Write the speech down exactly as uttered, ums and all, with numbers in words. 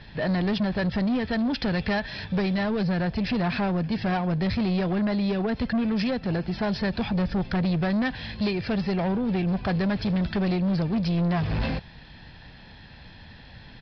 أن لجنة فنية مشتركة بين وزارات الفلاحة والدفاع والداخلية والمالية وتكنولوجيات الاتصال ستحدث قريبا لفرز العروض المقدمة من قبل المزودين.